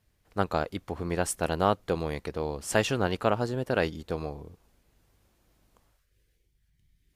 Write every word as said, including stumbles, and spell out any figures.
なんか一歩踏み出せたらなって思うんやけど、最初何から始めたらいいと思う？